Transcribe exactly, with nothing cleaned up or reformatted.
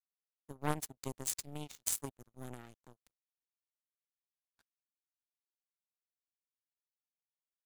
The ones who did this to me should sleep with one eye open.